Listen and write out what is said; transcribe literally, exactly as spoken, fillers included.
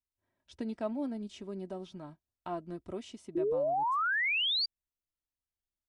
что никому она ничего не должна, а одной проще себя баловать.